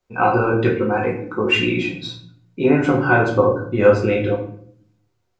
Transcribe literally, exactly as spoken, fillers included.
and other diplomatic negotiations, even from Heilsberg years later.